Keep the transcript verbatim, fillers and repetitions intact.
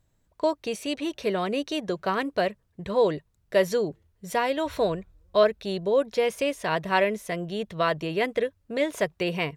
को किसी भी खिलौने की दुकान पर ढोल, कज़ू, ज़ाइलोफ़ोन और कीबोर्ड जैसे साधारण संगीत वाद्य यंत्र मिल सकते हैं।